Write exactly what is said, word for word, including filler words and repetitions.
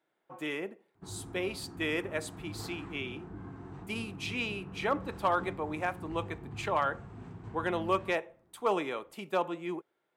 did, space did, S P C E. D G jumped the target, but we have to look at the chart. We're going to look at Twilio, T W